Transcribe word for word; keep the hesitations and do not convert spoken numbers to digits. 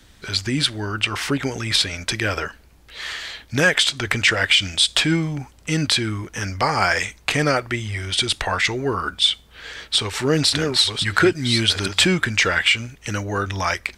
as these words are frequently seen together. Next, the contractions to, into, and by cannot be used as partial words. So for instance, you couldn't use the to contraction in a word like